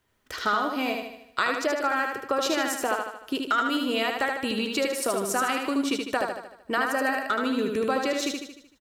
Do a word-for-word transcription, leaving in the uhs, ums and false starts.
हांव हें आयच्या काळांत कशें आसता की आमी हें आतां टिवीचेर सोंग्सां आयकून शिकतात नाजाल्यार आमी युट्यूबाचेर शिक